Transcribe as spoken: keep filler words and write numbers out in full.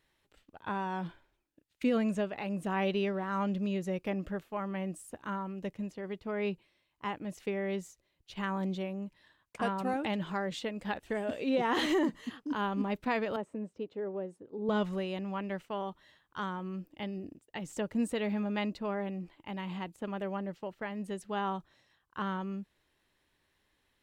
uh, feelings of anxiety around music and performance. Um, the conservatory atmosphere is challenging. Cutthroat? Um, and harsh and cutthroat. Yeah. um, my private lessons teacher was lovely and wonderful. Um, and I still consider him a mentor, and, and I had some other wonderful friends as well. Um,